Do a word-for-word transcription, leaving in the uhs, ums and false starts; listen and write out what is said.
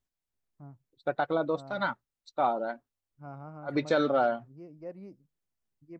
हाँ उसका टकला दोस्त था हाँ ना, उसका आ रहा है, हाँ हाँ हाँ, अभी समझ चल गया रहा समझ है। गया ये यार ये ये